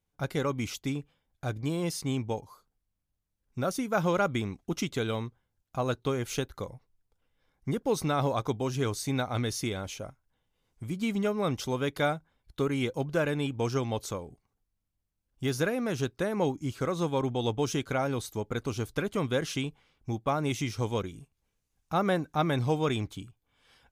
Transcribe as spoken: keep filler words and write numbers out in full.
aké robíš ty, ak nie je s ním Boh. Nazýva ho rabím, učiteľom, ale to je všetko. Nepozná ho ako Božieho syna a Mesiáša. Vidí v ňom len človeka, ktorý je obdarený Božou mocou. Je zrejme, že témou ich rozhovoru bolo Božie kráľovstvo, pretože v treťom verši mu Pán Ježiš hovorí: Amen, amen, hovorím ti.